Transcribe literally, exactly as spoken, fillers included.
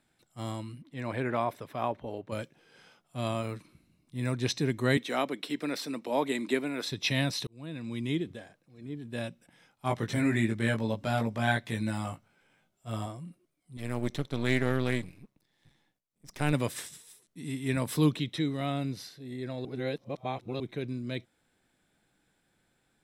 um, you know, hit it off the foul pole. But, uh, you know, just did a great job of keeping us in the ball game, giving us a chance to win, and we needed that. We needed that opportunity to be able to battle back. And, uh, um, you know, we took the lead early. It's kind of a, f- you know, fluky two runs. You know, we couldn't make